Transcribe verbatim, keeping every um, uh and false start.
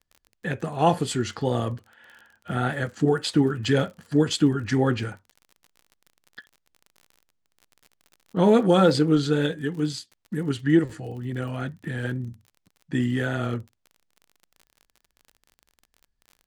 at the Officers Club uh, at Fort Stewart, Fort Stewart, Georgia. Oh, it was. It was. Uh, it was. It was beautiful. You know, I, and the uh,